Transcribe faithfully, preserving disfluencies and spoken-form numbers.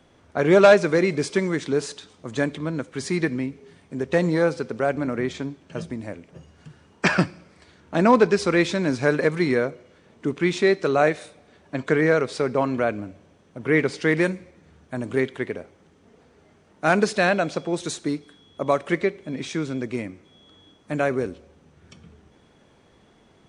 I realize a very distinguished list of gentlemen have preceded me in the ten years that the Bradman oration has been held. I know that this oration is held every year to appreciate the life and career of Sir Don Bradman, a great Australian and a great cricketer. I understand I'm supposed to speak about cricket and issues in the game, and I will.